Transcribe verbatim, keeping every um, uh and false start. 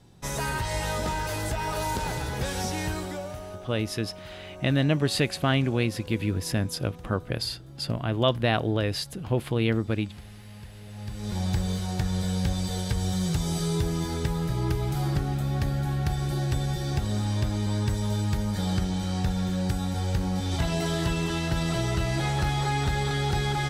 Places. And then number six, find ways that give you a sense of purpose. So I love that list. Hopefully everybody